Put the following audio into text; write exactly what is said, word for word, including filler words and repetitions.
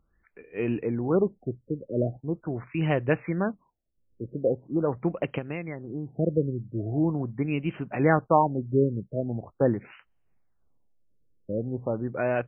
ال- الورك بتبقى لحمته فيها دسمة، وتبقى تقيلة، وتبقى كمان يعني ايه شاربة من الدهون والدنيا دي، فيبقى ليها طعم جامد، طعم مختلف. فاهمني؟ فبيبقى